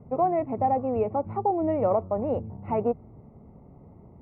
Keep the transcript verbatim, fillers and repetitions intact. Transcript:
물건을 배달하기 위해서 차고문을 열었더니 달기